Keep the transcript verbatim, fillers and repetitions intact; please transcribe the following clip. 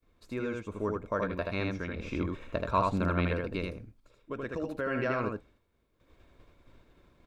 Steelers before departing with a hamstring issue that cost them the remainder of the game. With the Colts bearing down on the